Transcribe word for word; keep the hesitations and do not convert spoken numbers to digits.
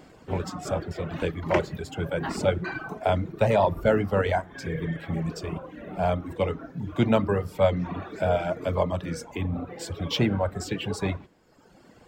Politan South London, they've invited us to events. So um, they are very, very active in the community. Um, we've got a good number of um, uh, of Ahmadis in sort of Cheam, my constituency.